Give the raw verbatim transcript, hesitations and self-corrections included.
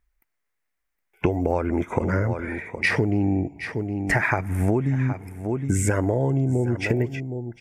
دنبال میکنم چون این تحولی زمانی ممکنه که